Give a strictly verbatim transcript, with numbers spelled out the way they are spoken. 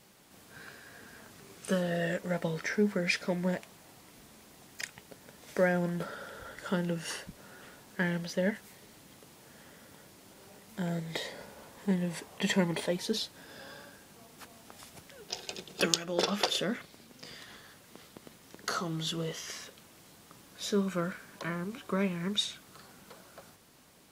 the rebel troopers come with brown kind of arms there, and kind of determined faces. The rebel officer comes with silver arms, grey arms,